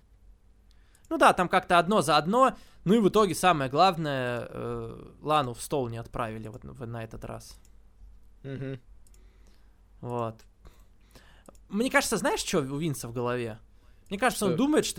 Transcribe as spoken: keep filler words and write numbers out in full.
Ну да, там как-то одно за одно. Ну и в итоге самое главное, э, Лану в стол не отправили вот на этот раз. Угу. Вот. Мне кажется, знаешь, что у Винса в голове? Мне кажется, что? Он думает, что